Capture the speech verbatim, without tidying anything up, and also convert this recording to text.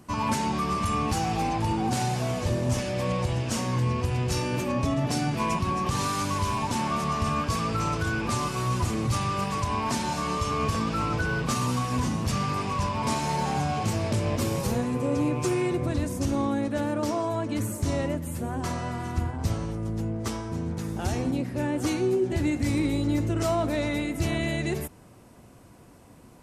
Ходи, да веди, не трогай девиц.